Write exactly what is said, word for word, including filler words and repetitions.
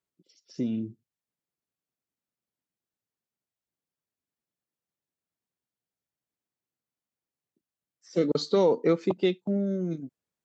Sim. Você gostou? Eu fiquei com